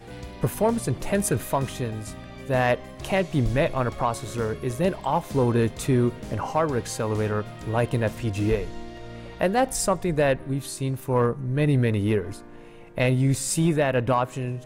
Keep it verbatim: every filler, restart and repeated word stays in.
Performance-intensive functions that can't be met on a processor is then offloaded to a hardware accelerator like an F P G A. And that's something that we've seen for many, many years. And you see that adoption